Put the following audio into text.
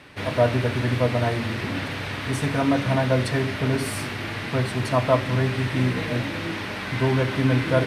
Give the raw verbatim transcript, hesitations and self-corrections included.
आपराधिक गतिविधि पर बनाई गई थी। इसी क्रम में थाना गलछई पुलिस को एक सूचना प्राप्त हो रही थी कि दो व्यक्ति मिलकर